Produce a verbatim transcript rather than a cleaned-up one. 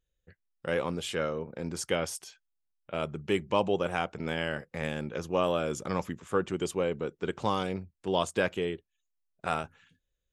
right, on the show and discussed uh, the big bubble that happened there, and as well as, I don't know if we referred to it this way, but the decline, the lost decade. Uh,